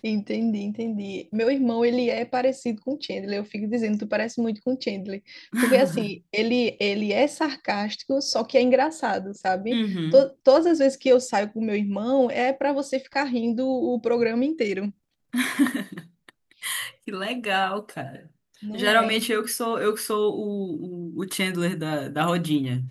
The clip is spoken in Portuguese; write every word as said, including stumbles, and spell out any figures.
Entendi, entendi. Meu irmão, ele é parecido com o Chandler. Eu fico dizendo, tu parece muito com o Chandler. Porque, assim, ele, ele é sarcástico, só que é engraçado, sabe? Uhum. To- todas as vezes que eu saio com meu irmão, é para você ficar rindo o programa inteiro. Que legal, cara. Não é? Geralmente eu que sou eu que sou o, o, o Chandler da, da rodinha.